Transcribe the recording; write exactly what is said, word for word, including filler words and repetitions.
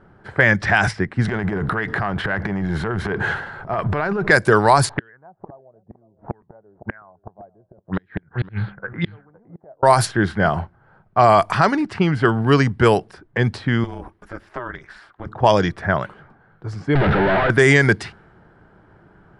fantastic. He's going to get a great contract, and he deserves it. Uh, but I look at their roster, and that's what I want to do for bettors now, provide this information. Mm-hmm. You know, when you look at rosters now, uh, how many teams are really built into the thirties with quality talent? Doesn't seem like a lot. Are they in the team?